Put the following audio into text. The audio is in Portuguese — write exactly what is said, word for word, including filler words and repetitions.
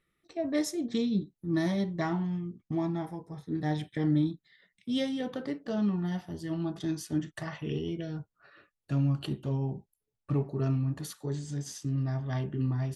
que eu decidi, né, dar um- uma nova oportunidade para mim. E aí eu tô tentando, né, fazer uma transição de carreira. Então aqui tô procurando muitas coisas assim na vibe mais